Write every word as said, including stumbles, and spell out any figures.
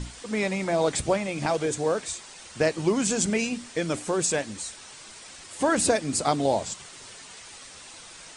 Send me an email explaining how this works that loses me in the first sentence. First sentence, I'm lost.